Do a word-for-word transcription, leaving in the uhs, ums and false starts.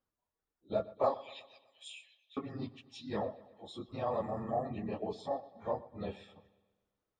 La parole est à Monsieur Dominique Tian, pour soutenir l'amendement numéro cent vingt-neuf.